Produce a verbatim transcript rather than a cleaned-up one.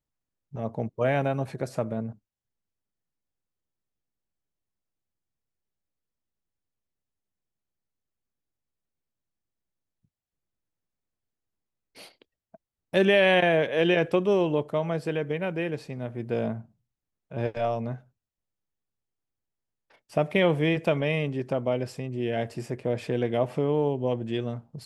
Não acompanha, né? Não fica sabendo. Ele é, ele é todo loucão, mas ele é bem na dele, assim, na vida real, né? Sabe quem eu vi também de trabalho, assim, de artista que eu achei legal foi o Bob Dylan.